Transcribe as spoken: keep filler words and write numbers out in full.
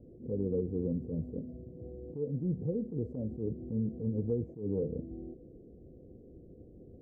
Anyway, who then censor. Well, indeed, paid for the censor in, in a very short order.